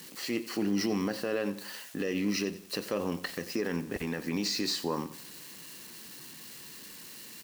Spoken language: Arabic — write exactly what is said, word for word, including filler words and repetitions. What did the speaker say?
في, في الهجوم مثلا لا يوجد تفاهم كثيرا بين فينيسيوس و